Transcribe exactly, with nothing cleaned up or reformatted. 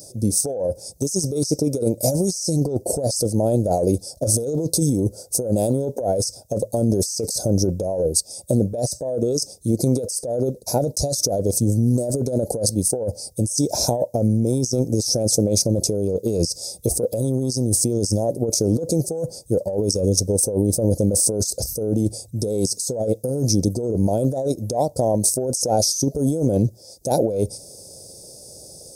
before. This is basically getting every single quest of Mindvalley available to you for an annual price of under six hundred dollars. And the best part is you can get started, have a test drive if you've never done a quest before, and see how amazing this transformational material is. If for any reason you feel is not what you're looking for, you're always eligible for a refund within the first thirty days. So I urge you to go to mindvalley.com forward slash superhuman. That way